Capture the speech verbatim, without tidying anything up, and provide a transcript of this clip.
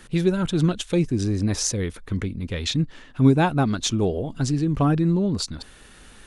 He's without as much faith as is necessary for complete negation, and without that much law as is implied in lawlessness.